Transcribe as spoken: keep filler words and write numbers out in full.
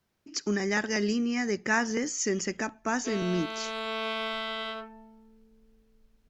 Una llarga línia de cases sense cap pas enmig.